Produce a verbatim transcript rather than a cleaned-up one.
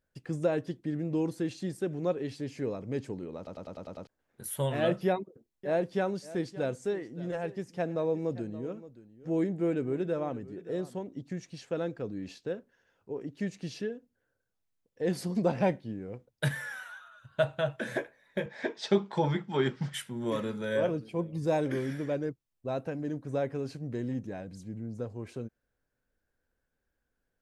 Bir kızla erkek birbirini doğru seçtiyse bunlar eşleşiyorlar, meç oluyorlar. Eğer Sonra ki yan, eğer ki yanlış seçtilerse yine herkes kendi alanına dönüyor. Bu oyun böyle böyle devam ediyor. En son iki üç kişi falan kalıyor işte. O iki üç kişi en son dayak yiyor. çok komik bir oyunmuş bu bu arada Bu ya. arada çok güzel bir oyundu. Ben hep zaten benim kız arkadaşım belliydi yani biz birbirimizden hoşlanıyoruz.